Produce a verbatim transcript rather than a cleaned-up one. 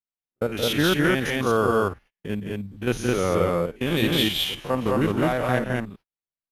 that the shear transfer in, in this uh, image from the root diaphragm